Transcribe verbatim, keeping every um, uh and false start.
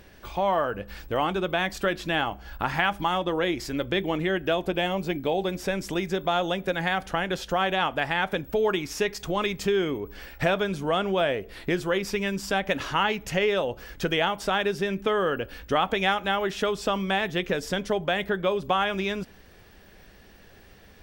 Hard. They're on to the backstretch now. A half mile to race. And the big one here at Delta Downs, and Golden Sense leads it by a length and a half, trying to stride out. The half in forty-six twenty-two. Heaven's Runway is racing in second. High Tail to the outside is in third. Dropping out now is Show Some Magic as Central Banker goes by on the inside.